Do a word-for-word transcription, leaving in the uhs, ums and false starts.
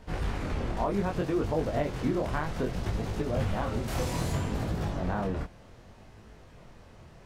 All you have to do is hold X. You don't have to. It's too late now. And now he's